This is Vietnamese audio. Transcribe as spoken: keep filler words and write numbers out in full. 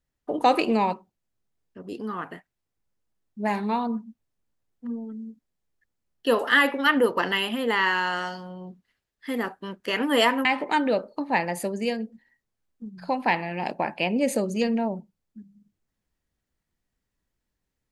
Cũng có vị ngọt. Có vị ngọt à? Và ngon. Ngon. Kiểu ai cũng ăn được quả này hay là hay là kén người ăn không? Ai cũng ăn được, không phải là sầu riêng. Ừ. Không phải là loại quả kén như sầu riêng đâu.